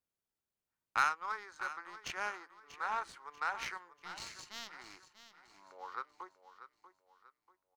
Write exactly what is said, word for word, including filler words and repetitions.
Оно изобличает нас в нашем бессилии. Может быть, может быть, может быть.